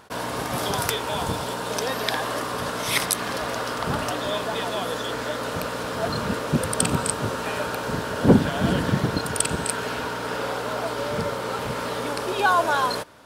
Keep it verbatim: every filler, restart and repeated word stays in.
有必要吗？